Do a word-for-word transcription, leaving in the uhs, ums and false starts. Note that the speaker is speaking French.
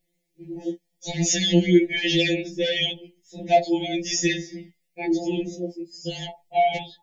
trente-cinq rue Eugène Feuillon, cent quatre-vingt-dix-sept, quatre-vingt-treize, cent onze.